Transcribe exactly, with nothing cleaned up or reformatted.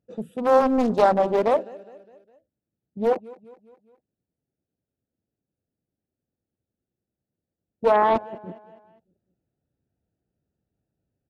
pusulu olmayacağına göre yok. Yani